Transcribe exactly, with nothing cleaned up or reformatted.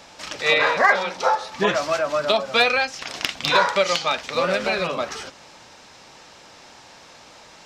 Eh, son mora, mora, mora, dos mora. perras y dos perros machos, dos hembras y dos machos.